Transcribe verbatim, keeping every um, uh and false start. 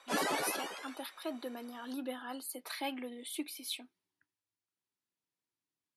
Pascal interprète de manière libérale cette règle de succession.